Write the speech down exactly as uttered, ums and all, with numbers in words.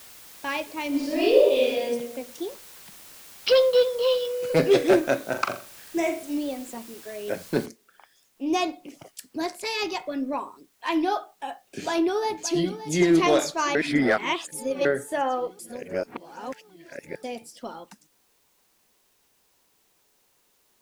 Five times three is fifteen. Ding, ding, ding. That's me in second grade. And then, let's say I get one wrong. I know, uh, I know that two, you, two you, times five is X. So, so well, say it's twelve.